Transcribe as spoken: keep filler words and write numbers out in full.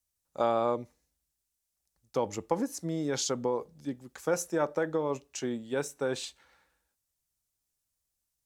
Um, dobrze, powiedz mi jeszcze, bo jakby kwestia tego, czy jesteś